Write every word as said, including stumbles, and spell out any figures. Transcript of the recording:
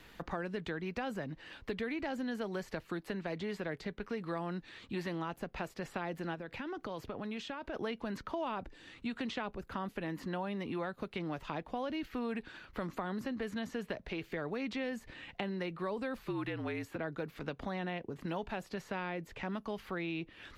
are part of the Dirty Dozen. The Dirty Dozen is a list of fruits and veggies that are typically grown using lots of pesticides and other chemicals. But when you shop at Lake Winds Co-op, you can shop with confidence knowing that you are cooking with high-quality food from farms and businesses that pay fair wages, and they grow their food in ways that are good for the planet with no pesticides, chemical-free.